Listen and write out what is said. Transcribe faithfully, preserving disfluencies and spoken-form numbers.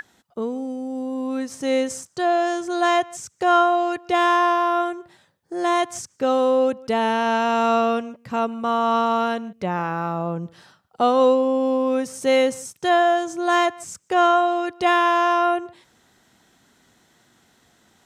Oh, sisters, let's go down, let's go down, come on down. Oh, sisters, let's go down.